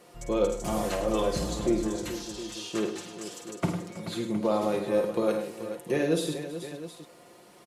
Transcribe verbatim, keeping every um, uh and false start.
But I don't know, I look like some speakers and shit that you can buy like that. But yeah, this is.